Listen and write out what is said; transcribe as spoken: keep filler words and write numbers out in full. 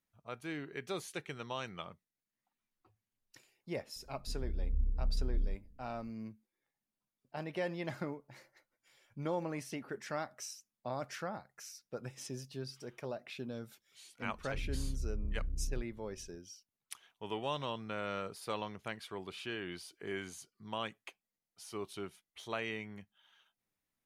I do. It does stick in the mind, though. Yes, absolutely, absolutely. Um, and again, you know, normally secret tracks are tracks, but this is just a collection of outtakes, impressions and yep. silly voices. Well, the one on uh, So Long and Thanks for All the Shoes is Mike sort of playing